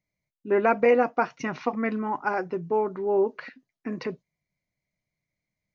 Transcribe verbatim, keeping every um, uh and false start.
Le label appartient formellement à The Boardwalk Entertainment.